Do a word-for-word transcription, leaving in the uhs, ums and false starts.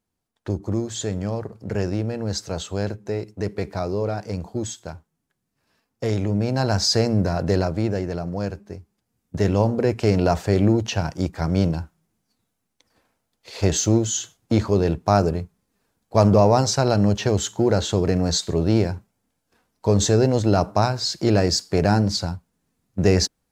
Tu cruz, Señor, redime nuestra suerte de pecadora e injusta, e ilumina la senda de la vida y de la muerte, del hombre que en la fe lucha y camina. Jesús, Hijo del Padre, cuando avanza la noche oscura sobre nuestro día, concédenos la paz y la esperanza de